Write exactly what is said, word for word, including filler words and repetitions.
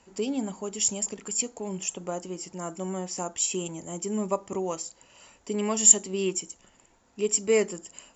Ты не находишь несколько секунд, чтобы ответить на одно мое сообщение, на один мой вопрос. Ты не можешь ответить. Я тебе этот